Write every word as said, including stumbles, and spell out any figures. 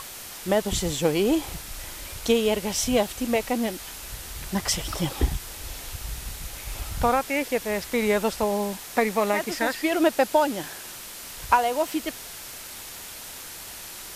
με έδωσε ζωή και η εργασία αυτή με έκανε να ξεχνιέμαι. Τώρα τι έχετε σπίτι εδώ στο περιβολάκι σας? Θα σπείρουμε πεπόνια, αλλά εγώ φύτε